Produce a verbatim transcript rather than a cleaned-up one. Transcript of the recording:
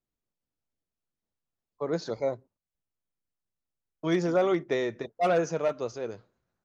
Por eso, ajá. Tú dices algo y te, te para de ese rato hacer.